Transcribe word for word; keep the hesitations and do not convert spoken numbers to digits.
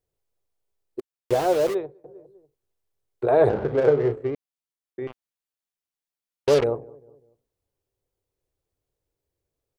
Ya, dale. Claro, claro que sí. Sí. Bueno.